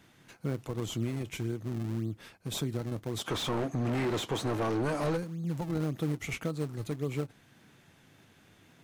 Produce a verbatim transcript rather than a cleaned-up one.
Porozumienie czy Solidarna Polska są mniej rozpoznawalne, ale w ogóle nam to nie przeszkadza, dlatego że